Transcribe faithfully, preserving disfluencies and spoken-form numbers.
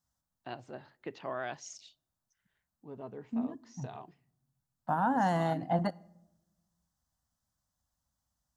as a guitarist with other folks. So fun. fun. And th-